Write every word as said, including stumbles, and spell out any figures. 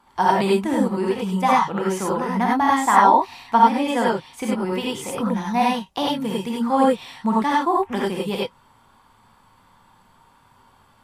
uh, đến từ quý vị thính giả của đuôi số là năm ba sáu. Và ngay bây giờ xin mời quý vị sẽ cùng lắng nghe Em Về Tinh Khôi, một ca khúc được thể hiện